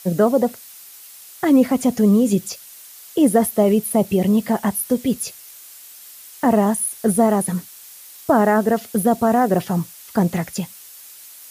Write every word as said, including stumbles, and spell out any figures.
доводов. Они хотят унизить и заставить соперника отступить. Раз за разом. Параграф за параграфом в контракте.